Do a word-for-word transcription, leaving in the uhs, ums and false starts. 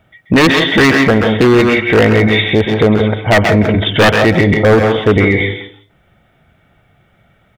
New streets and sewage drainage systems have been constructed in both cities.